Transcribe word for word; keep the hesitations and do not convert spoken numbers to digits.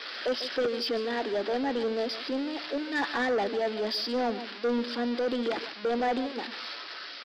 Expedicionaria de Marines tiene una ala de aviación de infantería de marina.